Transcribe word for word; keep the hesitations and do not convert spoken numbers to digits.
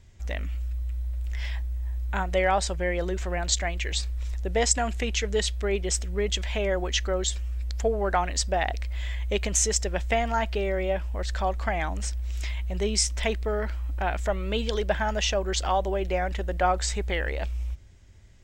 them. Uh, they are also very aloof around strangers. The best known feature of this breed is the ridge of hair which grows forward on its back. It consists of a fan-like area, or it's called crowns, and these taper uh, from immediately behind the shoulders all the way down to the dog's hip area.